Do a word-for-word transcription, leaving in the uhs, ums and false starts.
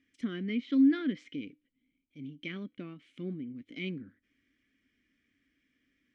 time they shall not escape." And he galloped off, foaming with anger.